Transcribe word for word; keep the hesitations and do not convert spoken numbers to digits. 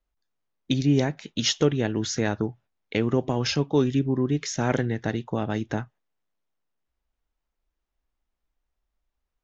Hiriak historia luzea du, Europa osoko hiribururik zaharrenetarikoa baita.